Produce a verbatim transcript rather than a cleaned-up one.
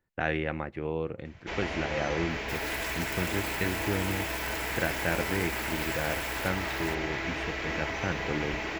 la vida mayor, ent- pues la de adulto. Entonces es bueno tratar de equilibrar tanto y sopesar tanto los,